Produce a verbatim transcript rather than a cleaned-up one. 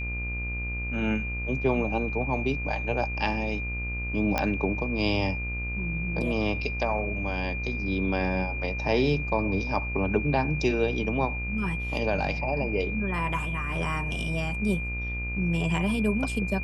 Ừm, nói chung là anh cũng hông biết bạn đó là ai, nhưng mà anh cũng có nghe, Ừm, có yeah. nghe cái câu mà cái gì mà "Mẹ thấy con nghỉ học là đúng đắn chưa?" hay gì, đúng hông? Đúng rồi, Hay là đại khái là vậy? như là đại loại là mẹ, à, cái gì, mẹ Thảo đã thấy đúng khi cho